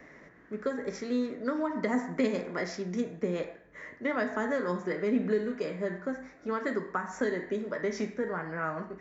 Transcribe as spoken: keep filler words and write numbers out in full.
because actually no one does that but she did that. Then my father was like very blur look at her because he wanted to pass her the thing but then she turn one round